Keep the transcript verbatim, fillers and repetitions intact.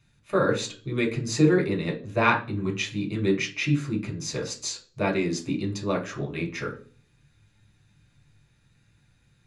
First, we may consider in it that in which the image chiefly consists, that is, the intellectual nature.